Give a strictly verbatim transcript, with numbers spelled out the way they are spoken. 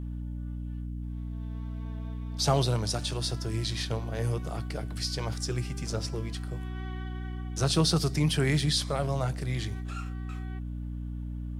Samozrejme, začalo sa to Ježišom a jeho, ak, ak by ste ma chceli chytiť za slovíčko. Začalo sa to tým, čo Ježiš spravil na kríži.